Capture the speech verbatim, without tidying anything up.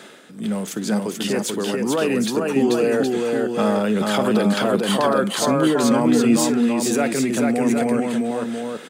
You know, for example, you know, for kits example, where went right into the pool air, uh, you know, covered the entire park, some weird anomalies. Is that going to become more and more and more?